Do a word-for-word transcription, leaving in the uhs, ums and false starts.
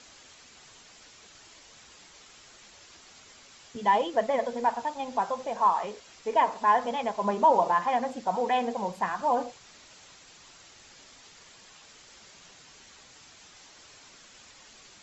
Thì đấy, vấn đề là tôi thấy bà khai thác nhanh quá, tôi phải hỏi. Với cả bà ơi, cái này là có mấy màu hả bà? Hay là nó chỉ có màu đen với cả màu xám thôi?